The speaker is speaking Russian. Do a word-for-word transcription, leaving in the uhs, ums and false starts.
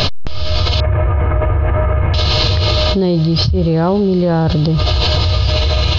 найди сериал миллиарды.